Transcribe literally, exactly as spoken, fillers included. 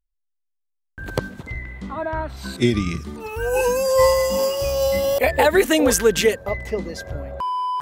Idiot. Everything was legit up till this point.